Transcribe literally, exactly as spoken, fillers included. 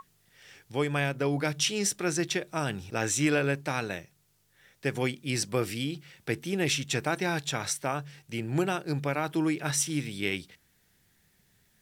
Voi mai adăuga cincisprezece ani la zilele tale. Te voi izbăvi pe tine și cetatea aceasta din mâna împăratului Asiriei